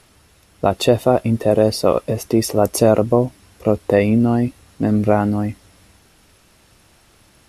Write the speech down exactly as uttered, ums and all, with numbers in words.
La ĉefa intereso estis la cerbo, proteinoj, membranoj.